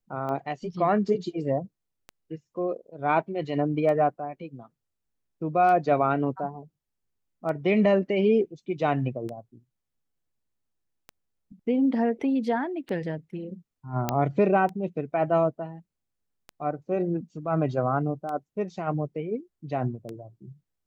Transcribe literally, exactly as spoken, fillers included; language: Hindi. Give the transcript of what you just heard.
आ, ऐसी जी। कौन सी चीज है जिसको रात में जन्म दिया जाता है, ठीक ना, सुबह जवान होता है और दिन ढलते ही उसकी जान निकल जाती है। दिन ढलते ही जान निकल जाती है। हाँ, और फिर रात में फिर पैदा होता है और फिर सुबह में जवान होता है, फिर शाम होते ही जान निकल जाती है।